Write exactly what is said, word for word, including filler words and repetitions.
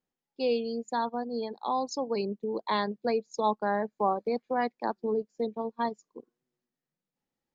Kairi Zavanian also went to and played soccer for Detroit Catholic Central High School.